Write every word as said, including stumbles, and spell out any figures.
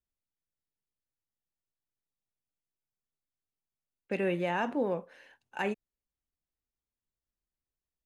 Pero ya, pues, hay,